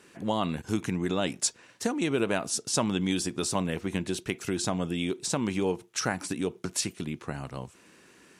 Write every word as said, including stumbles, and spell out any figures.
one who can relate. Tell me a bit about some of the music that's on there, if we can just pick through some of the some of your tracks that you're particularly proud of.